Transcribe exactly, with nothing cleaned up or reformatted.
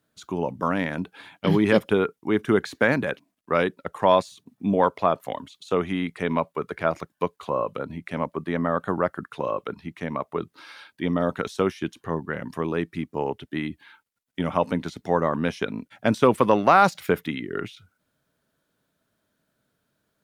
school of brand, and we have to we have to expand it, right, across more platforms. So he came up with the Catholic Book Club, and he came up with the America Record Club, and he came up with the America Associates Program for lay people to be, you know, helping to support our mission. And so for the last fifty years,